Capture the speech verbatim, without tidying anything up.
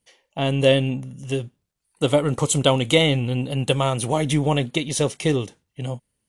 And then the the veteran puts him down again and, and demands, why do you want to get yourself killed? You know?